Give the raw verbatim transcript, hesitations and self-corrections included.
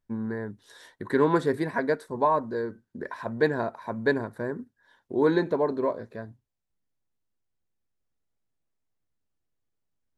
تمام. يمكن هما شايفين حاجات في بعض، آه، حابينها حابينها، فاهم؟ وقول لي انت برضو رأيك يعني.